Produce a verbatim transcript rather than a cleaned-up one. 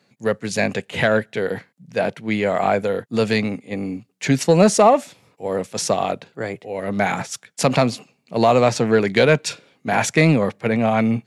represent a character that we are either living in truthfulness of or a facade, right, or a mask. Sometimes a lot of us are really good at masking or putting on